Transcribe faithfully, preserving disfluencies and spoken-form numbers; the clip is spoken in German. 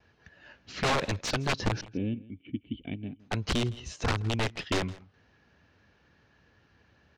Für entzündete Stellen empfiehlt sich eine Antihistamin-Creme.